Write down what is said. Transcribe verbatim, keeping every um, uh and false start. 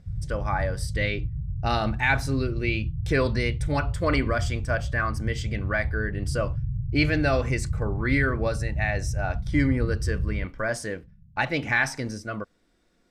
Ohio State. Um, absolutely killed it. twenty rushing touchdowns, Michigan record. And so even though his career wasn't as uh, cumulatively impressive, I think Haskins is number